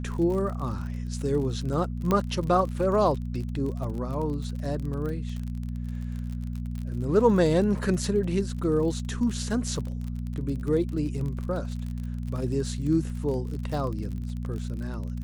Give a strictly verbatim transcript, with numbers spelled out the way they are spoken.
to her eyes, there was not much about Ferralti to arouse admiration, and the little man considered his girls too sensible to be greatly impressed by this youthful Italian's personality.